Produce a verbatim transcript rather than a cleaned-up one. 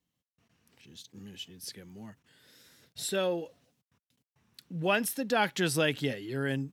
She just she needs to get more. So once the doctor's like, yeah, you're in